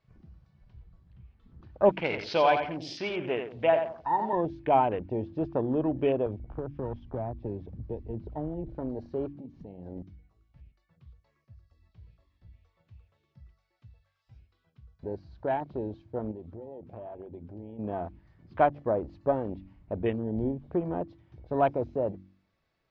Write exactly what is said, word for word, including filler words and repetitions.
Okay, so I can see that that almost got it. There's just a little bit of peripheral scratches, but it's only from the safety sand the scratches from the Brillo pad or the green uh, Scotch-Brite sponge have been removed pretty much. So like I said,